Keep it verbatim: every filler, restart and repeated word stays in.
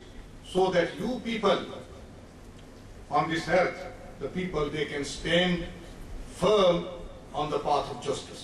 so that you people on this earth, the people, they can stand firm on the path of justice.